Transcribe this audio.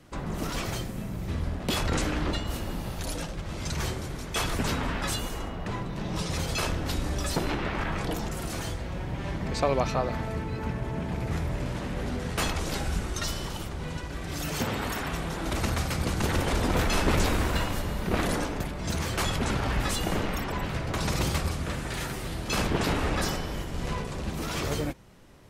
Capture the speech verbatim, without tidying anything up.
Qué salvajada.